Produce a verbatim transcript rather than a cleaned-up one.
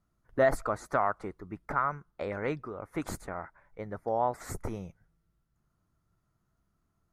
Lesko started to become a regular fixture in the Wolves team.